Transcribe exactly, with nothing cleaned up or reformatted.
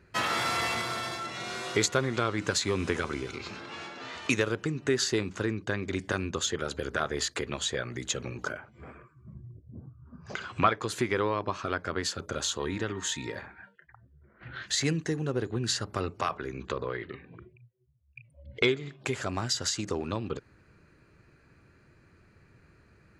Están en la habitación de Gabriel y de repente se enfrentan gritándose las verdades que no se han dicho nunca. Marcos Figueroa baja la cabeza tras oír a Lucía. Siente una vergüenza palpable en todo él. Él que jamás ha sido un hombre.